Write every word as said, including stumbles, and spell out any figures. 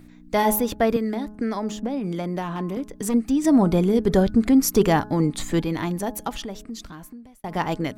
Da es sich bei den Märkten um Schwellenländer handelt, sind diese Modelle bedeutend günstiger und für den Einsatz auf schlechten Straßen besser geeignet.